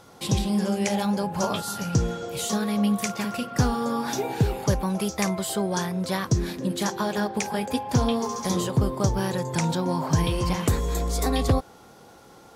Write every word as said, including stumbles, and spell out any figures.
星星和月亮都破碎，你说你名字叫 Kiko， 会蹦迪但不是玩家，你骄傲到不会低头，但是会乖乖的等着我回家。现在就